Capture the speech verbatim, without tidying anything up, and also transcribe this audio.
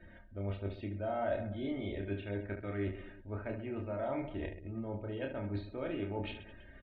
Потому что всегда гений – это человек, который выходил за рамки, но при этом в истории, в общем,